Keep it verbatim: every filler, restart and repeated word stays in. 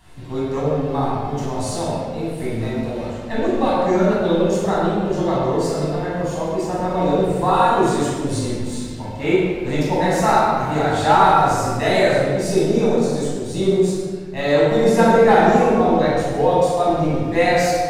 Depois então uma continuação, enfim, né? Então, é muito bacana, pelo menos para mim, como jogador, saber que a Microsoft está trabalhando vários exclusivos, ok? A gente começa a viajar nas ideias, o que seriam esses exclusivos, é, o que eles agregariam para o Xbox, para o Game Pass.